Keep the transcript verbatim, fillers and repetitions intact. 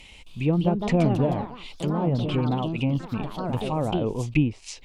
Beyond that turn there, a lion came out against me, the pharaoh of beasts.